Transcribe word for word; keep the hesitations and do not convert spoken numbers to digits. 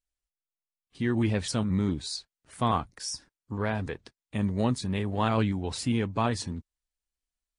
Here we have some moose, fox, rabbit, and once in a while you will see a bison.